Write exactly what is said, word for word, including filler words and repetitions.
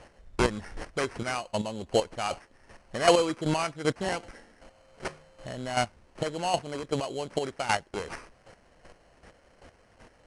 and space them out among the pork chops. And that way we can monitor the temp and uh, take them off when they get to about one forty-five-ish.